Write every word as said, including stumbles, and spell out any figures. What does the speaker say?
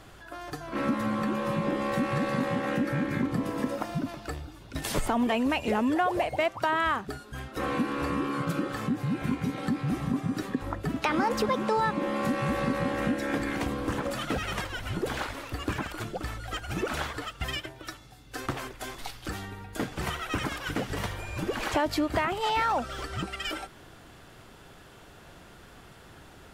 Sóng đánh mạnh lắm đó mẹ Peppa. Cảm ơn chú Bạch Tuộc. Chào chú cá heo.